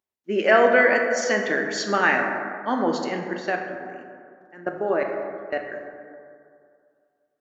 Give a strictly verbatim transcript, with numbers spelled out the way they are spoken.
The elder at the center smiled, almost imperceptibly, and the boy looked better.